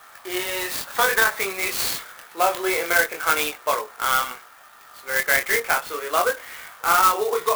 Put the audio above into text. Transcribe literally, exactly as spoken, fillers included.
is photographing this lovely American honey bottle. Um, it's a very great drink, absolutely love it. Uh, what we've got